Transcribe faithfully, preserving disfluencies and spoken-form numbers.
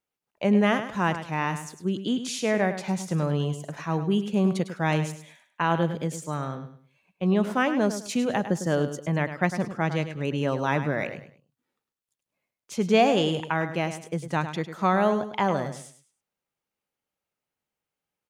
In that podcast, we each shared our testimonies of how we came to Christ out of Islam, and you'll find those two episodes in our Crescent Project Radio library. Today, our guest is Doctor Carl Ellis.